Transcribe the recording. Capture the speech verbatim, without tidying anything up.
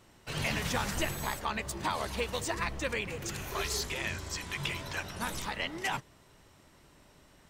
Energon jetpack on its power cable to activate it! My scans indicate that I've had enough!